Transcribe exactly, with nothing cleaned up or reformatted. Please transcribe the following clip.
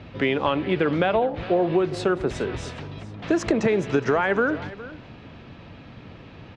on either metal or wood surfaces. This contains the driver,